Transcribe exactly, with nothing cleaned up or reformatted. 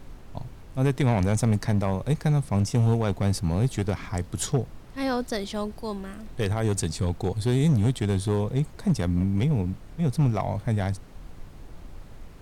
哦，那在电玩网站上面看到，哎，看到房间或外观什么，会觉得还不错。他有整修过吗？对，他有整修过，所以你会觉得说，哎，看起来没有没有这么老，看起来